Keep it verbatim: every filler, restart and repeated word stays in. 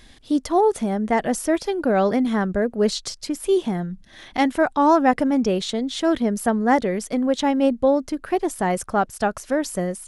He told him that a certain girl in Hamburg wished to see him, and for all recommendation showed him some letters in which I made bold to criticize Klopstock's verses.